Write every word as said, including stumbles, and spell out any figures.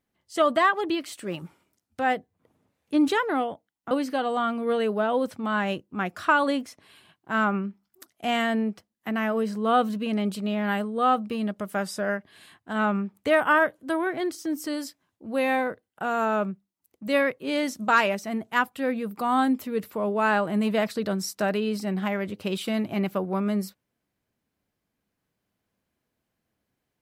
So that would be extreme. But in general, I always got along really well with my my colleagues, um, and and I always loved being an engineer, and I loved being a professor. Um, there are there were instances where um, there is bias, and after you've gone through it for a while, and they've actually done studies in higher education, and if a woman's